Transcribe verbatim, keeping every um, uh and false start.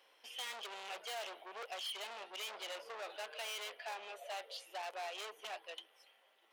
rusange mu majyaruguru ashyira mu burengerazuba bw'akarere ka Massachusetts zabaye zihagaritswe